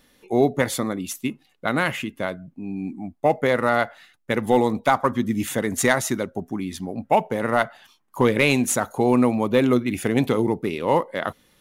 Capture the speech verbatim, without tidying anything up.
o personalisti, la nascita mh, un po' per, per volontà proprio di differenziarsi dal populismo, un po' per coerenza con un modello di riferimento europeo, eh,